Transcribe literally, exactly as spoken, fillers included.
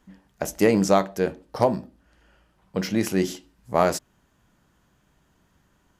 als der ihm sagte, komm, und schließlich war es